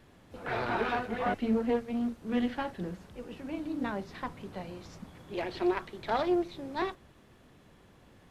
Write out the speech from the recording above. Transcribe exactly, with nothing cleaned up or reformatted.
People here really, really fabulous. It was really nice, happy days. You had some happy times and that.